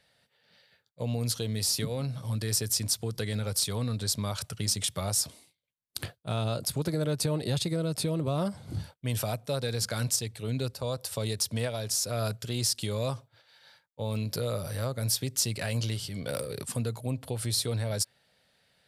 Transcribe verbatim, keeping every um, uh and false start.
um unsere Mission und das jetzt in zweiter Generation und das macht riesig Spaß. Äh, zweite Generation, erste Generation war? Mein Vater, der das Ganze gegründet hat, vor jetzt mehr als äh, dreißig Jahren. Und äh, ja, ganz witzig eigentlich äh, von der Grundprofession her als